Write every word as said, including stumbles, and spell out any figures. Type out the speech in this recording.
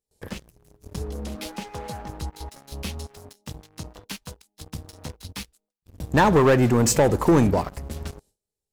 Now we're ready to install the cooling block.